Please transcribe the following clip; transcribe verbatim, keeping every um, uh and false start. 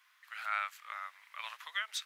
You could have um, a lot of programs.